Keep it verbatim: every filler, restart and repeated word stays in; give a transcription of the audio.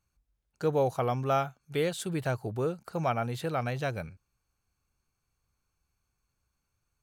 गोबाव खालामब्ला बे सुबिधाखौबो खोमानानैसो लानाय जागोन।